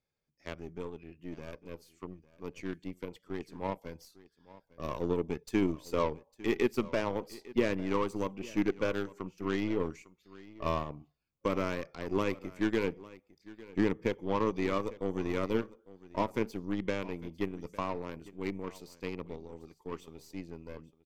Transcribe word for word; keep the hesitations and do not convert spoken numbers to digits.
have the ability to do that, and that's from let your defense create some offense uh, a little bit too. So it, it's a balance. Yeah, and you'd always love to shoot it better from three, or um, but I, I like if you're gonna you're gonna pick one or the other over the other. Offensive rebounding and getting to the foul line is way more sustainable over the course of a season than